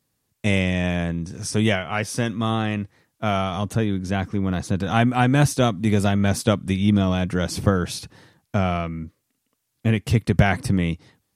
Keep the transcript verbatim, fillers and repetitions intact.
And so, yeah, I sent mine. Uh, I'll tell you exactly when I sent it. I, I messed up because I messed up the email address first, um, and it kicked it back to me.